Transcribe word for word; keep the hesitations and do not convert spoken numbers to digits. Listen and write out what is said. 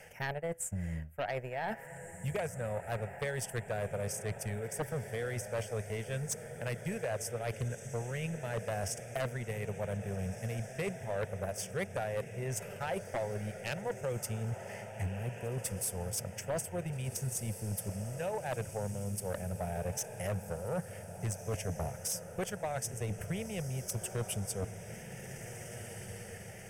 candidates mm. for I V F. You guys know I have a very strict diet that I stick to, except for very special occasions, and I do that so that I can bring my best every day to what I'm doing. And a big part of that strict diet is high-quality animal protein and my go-to source of trustworthy meats and seafoods with no added hormones or antibiotics ever is ButcherBox. ButcherBox is a premium meat subscription service.